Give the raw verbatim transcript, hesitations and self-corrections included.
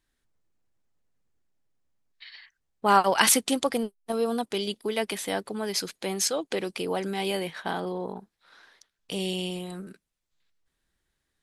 Wow, hace tiempo que no veo una película que sea como de suspenso, pero que igual me haya dejado eh,